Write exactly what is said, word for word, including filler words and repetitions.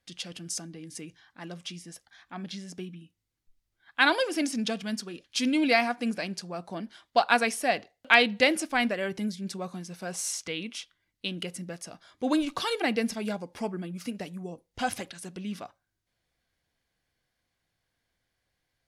to church on Sunday and say, I love Jesus, I'm a Jesus baby. And I'm not even saying this in a judgmental way. Genuinely, I have things that I need to work on. But as I said, identifying that there are things you need to work on is the first stage in getting better. But when you can't even identify you have a problem and you think that you are perfect as a believer,